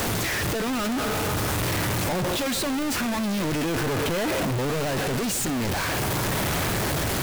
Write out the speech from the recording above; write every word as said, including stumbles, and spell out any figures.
때로는 어쩔 수 없는 상황이 우리를 그렇게 몰아갈 때도 있습니다.